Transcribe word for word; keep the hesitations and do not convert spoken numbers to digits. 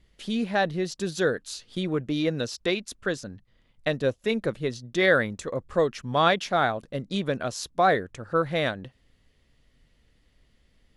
If he had his deserts, he would be in the state's prison. And to think of his daring to approach my child and even aspire to her hand!"